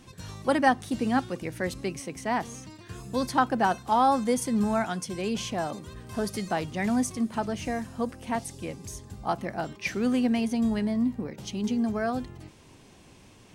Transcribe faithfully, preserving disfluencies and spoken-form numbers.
What about keeping up with your first big success? We'll talk about all this and more on today's show, hosted by journalist and publisher Hope Katz Gibbs, author of Truly Amazing Women Who Are Changing the World